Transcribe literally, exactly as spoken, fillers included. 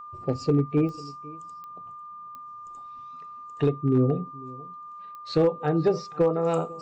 facilities, click new. So I'm just gonna